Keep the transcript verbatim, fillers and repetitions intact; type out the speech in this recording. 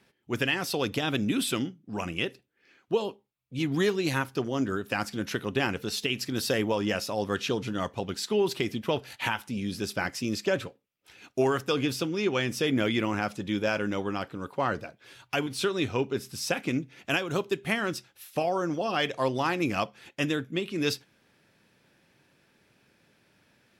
with an asshole like Gavin Newsom running it, well, you really have to wonder if that's going to trickle down. If the state's going to say, well, yes, all of our children in our public schools, K through twelve, have to use this vaccine schedule. Or if they'll give some leeway and say, no, you don't have to do that, or no, we're not going to require that. I would certainly hope it's the second. And I would hope that parents far and wide are lining up and they're making this